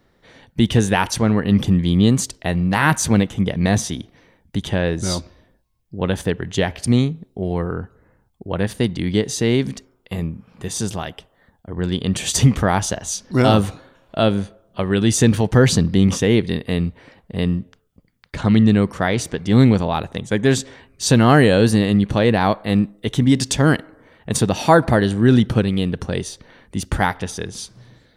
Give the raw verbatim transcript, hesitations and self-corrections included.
because that's when we're inconvenienced, and that's when it can get messy. Because yeah. what if they reject me, or what if they do get saved? And this is like a really interesting process yeah. of of a really sinful person being saved and, and and coming to know Christ, but dealing with a lot of things. Like there's scenarios, and, and you play it out, and it can be a deterrent. And so the hard part is really putting into place these practices.